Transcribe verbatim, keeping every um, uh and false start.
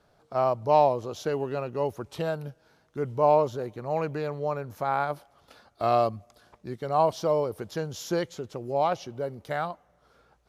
uh, balls. Let's say we're going to go for ten good balls. They can only be in one and five. Um, you can also, if it's in six, it's a wash. It doesn't count.